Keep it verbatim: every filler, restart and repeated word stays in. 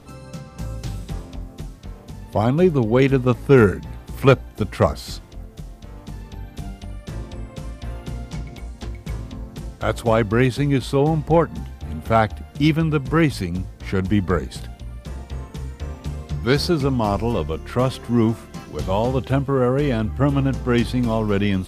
Finally, the weight of the third. Flip the truss. That's why bracing is so important. In fact, even the bracing should be braced. This is a model of a trussed roof with all the temporary and permanent bracing already installed.